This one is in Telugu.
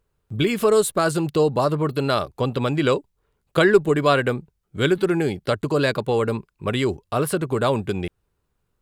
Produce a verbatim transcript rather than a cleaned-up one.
బ్లీఫరోస్పాజమ్తో బాధపడుతున్న కొంతమందిలో కళ్ళు పొడిబారడం, వెలుతురుని తట్టుకోలేకపోవడం మరియు అలసట కూడా ఉంటుంది.